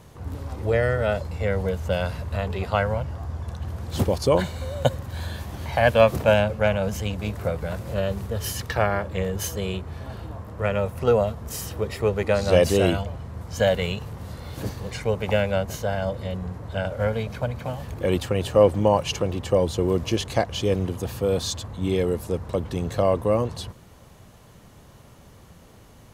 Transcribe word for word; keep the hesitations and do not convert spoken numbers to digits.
We're uh, here with uh, Andy Hiron. Spot on. Head of uh, Renault's E V program, and this car is the Renault Fluence, which will be going on sale. Z E, which will be going on sale in uh, early twenty twelve? Early twenty twelve, March twenty twelve, so we'll just catch the end of the first year of the plugged-in car grant.